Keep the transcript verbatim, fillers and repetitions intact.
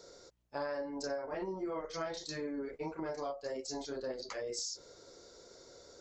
And uh, when you're trying to do incremental updates into a database,